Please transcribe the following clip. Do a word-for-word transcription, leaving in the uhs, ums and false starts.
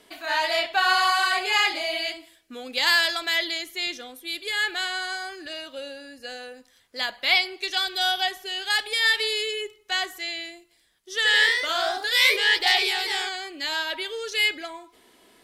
Il fallait pas y aller, mon galant m'a laissé, j'en suis bien malheureuse. La peine que j'en aurai sera bien vite passée. Je porterai le deuil d'un habit rouge et blanc.